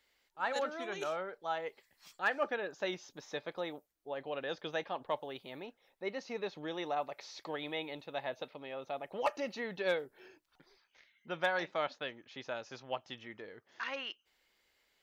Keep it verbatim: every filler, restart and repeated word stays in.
I Literally? want you to know, like, I'm not gonna say specifically, like, what it is, because they can't properly hear me. They just hear this really loud, like, screaming into the headset from the other side, like, what did you do? The very first thing she says is, what did you do? I...